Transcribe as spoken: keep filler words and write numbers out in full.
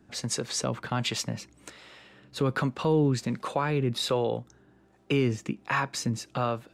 absence of self-consciousness. So a composed and quieted soul is the absence of